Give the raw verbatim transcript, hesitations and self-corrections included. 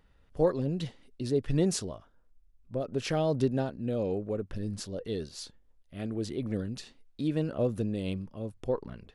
Portland is a peninsula, but the child did not know what a peninsula is, and was ignorant even of the name of Portland.